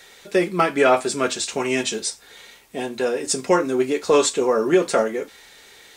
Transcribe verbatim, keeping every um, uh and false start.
They might be off as much as twenty inches. And uh, it's important that we get close to our real target.